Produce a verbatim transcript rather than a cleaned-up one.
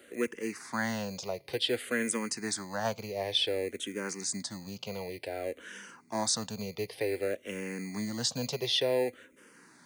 with a friend. Like, put your friends onto this raggedy ass show that you guys listen to week in and week out. Also, do me a big favor, and when you're listening to the show,